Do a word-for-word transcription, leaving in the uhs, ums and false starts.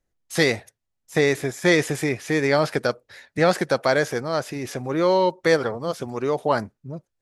Sí, sí, sí, sí, sí, sí, sí, digamos que te, digamos que te aparece, ¿no? Así, se murió Pedro, ¿no? Se murió Juan, ¿no?